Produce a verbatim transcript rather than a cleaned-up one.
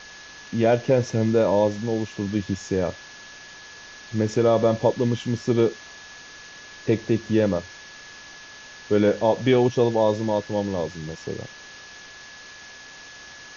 Yerken sende ağzında oluşturduğu hissiyat. Mesela ben patlamış mısırı tek tek yiyemem. Böyle a- bir avuç alıp ağzıma atmam lazım mesela.